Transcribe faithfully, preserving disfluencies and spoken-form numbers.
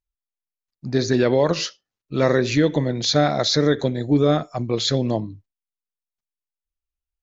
Des de llavors, la regió començà a ser reconeguda amb el seu nom.